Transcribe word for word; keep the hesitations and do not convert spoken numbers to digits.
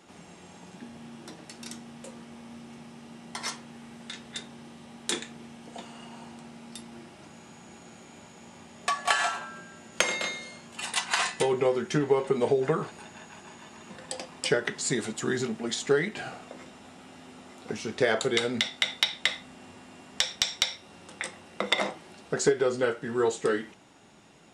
Load another tube up in the holder. Check it to see if it's reasonably straight. I should tap it in. Like I said, it doesn't have to be real straight.